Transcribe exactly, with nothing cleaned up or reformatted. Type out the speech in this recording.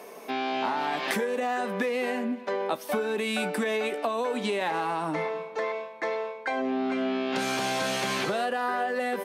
I could have been a footy great, oh yeah, but I left